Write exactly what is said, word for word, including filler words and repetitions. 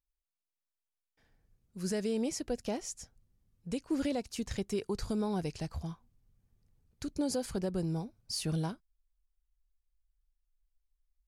Vous avez aimé ce podcast ? Découvrez l'actu traitée autrement avec La Croix. Toutes nos offres d'abonnement sur la